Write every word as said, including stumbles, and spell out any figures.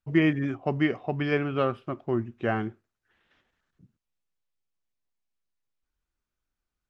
Hobi, edin- hobi, hobilerimiz arasında koyduk yani.